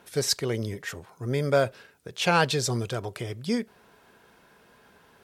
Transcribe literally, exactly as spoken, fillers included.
fiscally neutral. Remember, the charges on the double cab ute